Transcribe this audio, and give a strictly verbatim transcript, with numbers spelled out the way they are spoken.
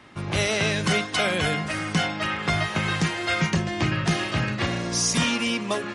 Every turn. Seedy motel